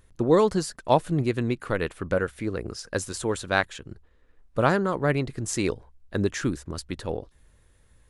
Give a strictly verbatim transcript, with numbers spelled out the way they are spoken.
The world has often given me credit for better feelings as the source of action, but I am not writing to conceal, and the truth must be told.